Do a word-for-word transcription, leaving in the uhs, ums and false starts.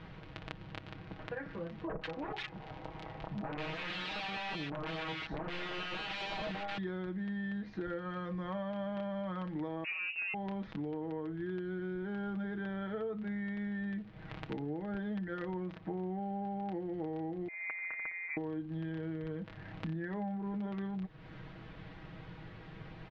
Хорошо. Явися нам, благословен ряды, во имя Господне, не умру на